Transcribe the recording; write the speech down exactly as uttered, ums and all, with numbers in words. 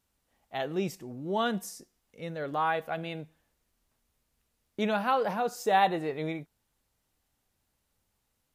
at least once in their life. I mean, you know, how, how sad is it? I mean,